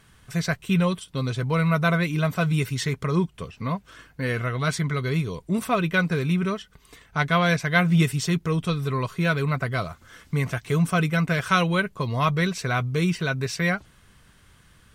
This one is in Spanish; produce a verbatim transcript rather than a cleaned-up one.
hace esas keynotes donde se pone en una tarde y lanza dieciséis productos, ¿no? Eh, recordad siempre lo que digo. Un fabricante de libros acaba de sacar dieciséis productos de tecnología de una tacada, mientras que un fabricante de hardware como Apple se las ve y se las desea